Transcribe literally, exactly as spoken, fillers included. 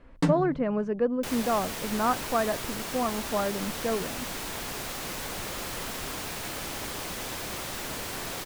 Fullerton was a good-looking dog, if not quite up to the form required in the show ring.